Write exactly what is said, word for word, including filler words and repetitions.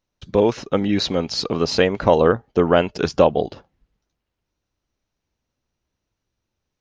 both amusements of the same color, the rent is doubled.